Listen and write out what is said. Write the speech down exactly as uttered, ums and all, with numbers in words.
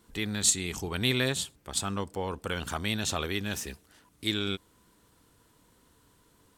teens y juveniles, pasando por prebenjamines, alevines, es decir, y el